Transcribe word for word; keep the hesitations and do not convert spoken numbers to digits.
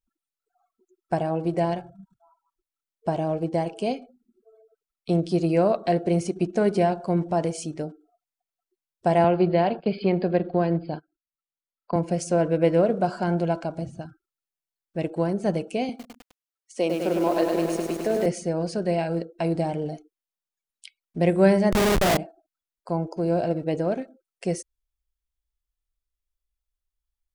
¿Para olvidar? ¿Para olvidar qué? Inquirió el principito ya compadecido. Para olvidar que siento vergüenza, confesó el bebedor bajando la cabeza. ¿Vergüenza de qué? Se informó el principito deseoso de ayudarle. Vergüenza de beber, concluyó el bebedor, que